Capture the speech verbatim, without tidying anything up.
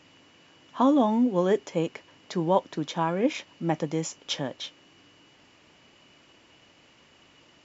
how long will it take to walk to Charis Methodist Church?